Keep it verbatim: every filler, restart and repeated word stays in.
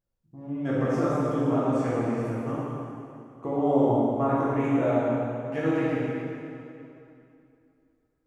Me parece bastante humano ser honestos, ¿no? Como Marco grita, yo no te quiero.